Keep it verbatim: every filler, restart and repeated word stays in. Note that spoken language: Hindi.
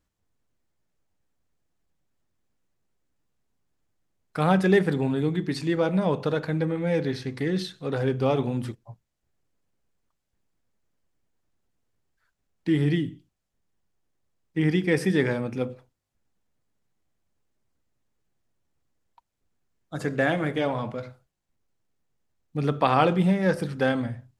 कहाँ चले फिर घूमने, क्योंकि पिछली बार ना उत्तराखंड में मैं ऋषिकेश और हरिद्वार घूम चुका हूँ। टिहरी। टिहरी कैसी जगह है मतलब? अच्छा, डैम है क्या वहाँ पर? मतलब पहाड़ भी हैं या सिर्फ डैम है?